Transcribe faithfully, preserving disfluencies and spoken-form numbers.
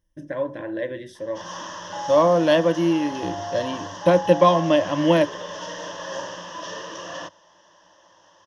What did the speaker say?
اتعوّدت على اللعيبة دي الصراحة. آه، اللعيبة دي يعني تلات أرباعهم أموات.